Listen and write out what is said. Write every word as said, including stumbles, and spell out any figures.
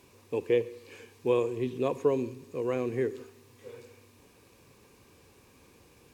Okay? Well, he's not from around here.